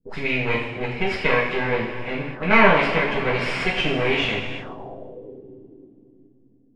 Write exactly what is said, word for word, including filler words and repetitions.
to me with, with his character, and, and not only his character, but his situation.